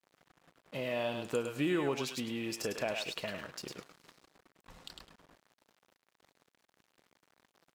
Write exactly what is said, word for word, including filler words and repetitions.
And the view will just be used to attach the camera to.